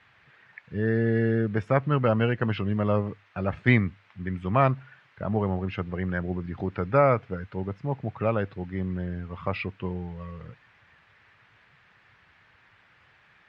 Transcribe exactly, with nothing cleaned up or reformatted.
בסאטמר באמריקה משלמים עליו אלפים במזומן. כאמור, הם אומרים שהדברים נאמרו בבדיחות הדעת, והאתרוג עצמו, כמו כלל האתרוגים, רכש אותו